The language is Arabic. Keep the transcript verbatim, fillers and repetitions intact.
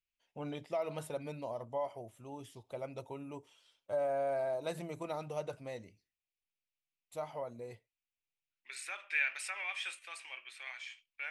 وانه يطلع له مثلا منه ارباح وفلوس والكلام ده كله. آه لازم يكون عنده هدف مالي. صح ولا ايه؟ بالظبط يعني، بس انا ما بعرفش استثمر بصراحه،